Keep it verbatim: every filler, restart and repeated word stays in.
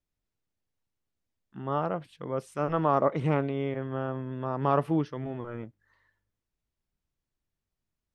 ما اعرفش، بس انا ما أعرف يعني ما ما ما اعرفوش عموما يعني.